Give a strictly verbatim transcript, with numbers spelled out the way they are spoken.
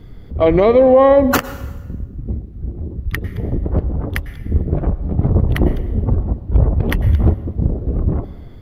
Another one.